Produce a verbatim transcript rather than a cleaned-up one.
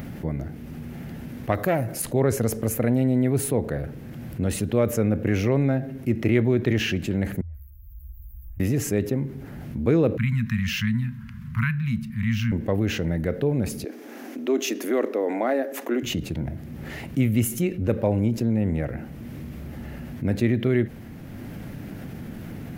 фона. Пока скорость распространения невысокая, но ситуация напряженная и требует решительных мер. В связи с этим было принято решение продлить режим повышенной готовности до четвёртого мая включительно и ввести дополнительные меры. На территории